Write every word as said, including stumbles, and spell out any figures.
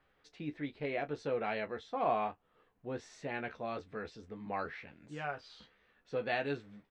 T three K episode I ever saw was Santa Claus versus the Martians. Yes. So that is